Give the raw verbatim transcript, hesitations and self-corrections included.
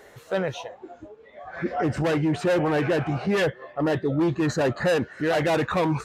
finish it. It's like you said, when I get to here, I'm at the weakest I can. I got to come